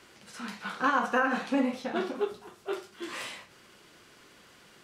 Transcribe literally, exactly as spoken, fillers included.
Förstår jag bara. Ah, där menar jag.